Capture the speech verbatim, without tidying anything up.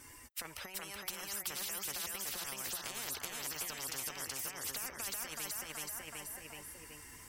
From premium gifts to show-stopping flowers and irresistible desserts. Start by saving, saving, saving, saving, saving.